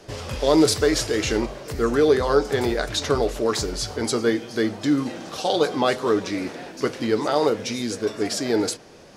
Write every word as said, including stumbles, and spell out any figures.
On the space station, there really aren't any external forces, and so they, they do call it micro G, but the amount of G's that they see in this